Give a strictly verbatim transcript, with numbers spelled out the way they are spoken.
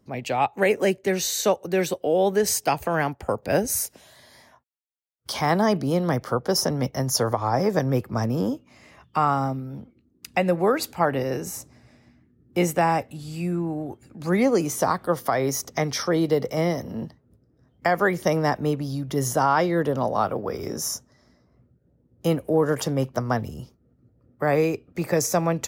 my job, right? Like there's so, there's all this stuff around purpose. Can I be in my purpose and, and survive and make money? Um, and the worst part is, is that you really sacrificed and traded in everything that maybe you desired in a lot of ways in order to make the money, right? Because someone